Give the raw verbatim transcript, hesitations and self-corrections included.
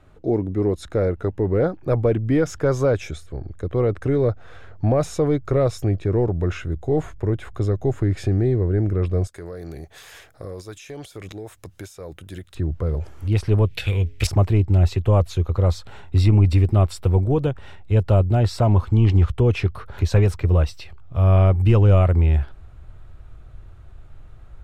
Оргбюро ЦК эр ка пэ бэ о борьбе с казачеством, которое открыло массовый красный террор большевиков против казаков и их семей во время гражданской войны. Зачем Свердлов подписал эту директиву, Павел? Если вот посмотреть на ситуацию как раз зимы девятнадцатого года, это одна из самых нижних точек советской власти. Белые армии